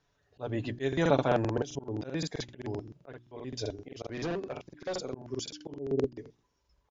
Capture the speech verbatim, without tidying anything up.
La Viquipèdia la fan només voluntaris que escriuen, actualitzen i revisen articles en un procés col·laboratiu.